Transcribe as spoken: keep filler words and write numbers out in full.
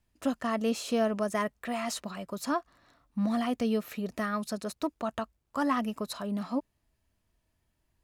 प्रकारले सेयर बजार क्र्यास भएको छ, मलाई त यो फिर्ता आउँछ जस्तो पटक्क लागेको छैन हौ।